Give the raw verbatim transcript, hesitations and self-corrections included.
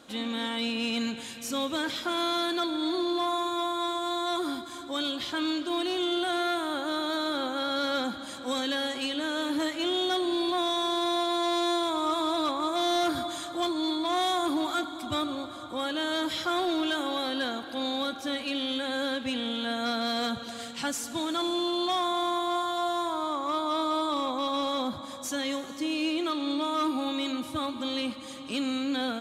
أجمعين. سبحان الله والحمد لله ولا إله إلا الله والله أكبر ولا حول ولا قوة إلا بالله. حسبنا الله سيؤتينا الله من فضله إنا